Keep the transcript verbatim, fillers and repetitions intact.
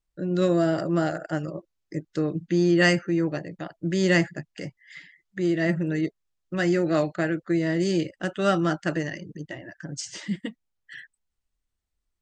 運動は、まあ、あの、えっと、B ライフヨガでか、B ライフだっけ？ B ライフのヨ、まあ、ヨガを軽くやり、あとは、まあ、食べないみたいな感じで。